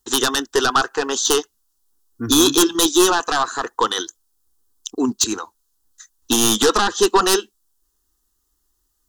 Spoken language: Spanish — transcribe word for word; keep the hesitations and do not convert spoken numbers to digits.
típicamente la marca M G, uh-huh. y él me lleva a trabajar con él, un chino. Y yo trabajé con él